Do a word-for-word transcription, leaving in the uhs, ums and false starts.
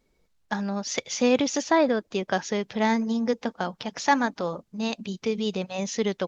あの、セ、セールスサイドっていうか、そういうプランニングとか、お客様とね、ビーツービー で面すると